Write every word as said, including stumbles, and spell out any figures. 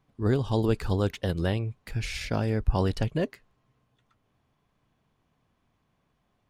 Royal Holloway College and Lancashire Polytechnic.